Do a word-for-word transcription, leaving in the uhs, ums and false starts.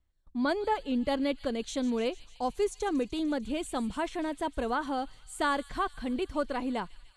मंद इंटरनेट कनेक्शनमुळे ऑफिसच्या मीटिंगमध्ये संभाषणाचा प्रवाह सारखा खंडित होत राहिला.